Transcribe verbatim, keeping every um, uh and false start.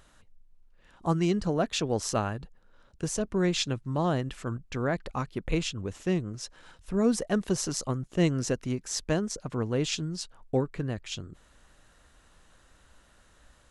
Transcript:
On the intellectual side, the separation of mind from direct occupation with things throws emphasis on things at the expense of relations or connection.